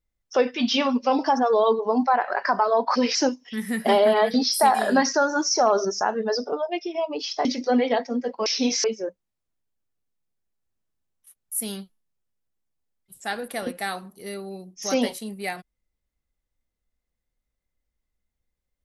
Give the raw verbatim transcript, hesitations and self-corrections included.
foi pedir, vamos casar logo, vamos parar, acabar logo com isso. É, a gente tá, Sim. nós estamos ansiosos, sabe? Mas o problema é que realmente tá de planejar tanta coisa. Sim. Sabe o que é legal? Eu vou Sim. até te enviar